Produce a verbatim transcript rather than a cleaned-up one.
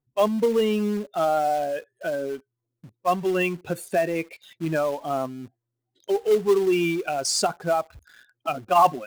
bumbling, uh, uh, bumbling, pathetic, you know, um, overly uh, sucked up uh, goblin